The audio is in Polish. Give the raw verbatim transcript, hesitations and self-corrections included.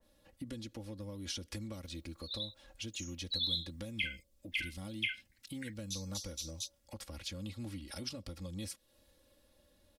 I będzie powodował jeszcze tym bardziej tylko to, że ci ludzie te błędy będą ukrywali i nie będą na pewno otwarcie o nich mówili, a już na pewno nie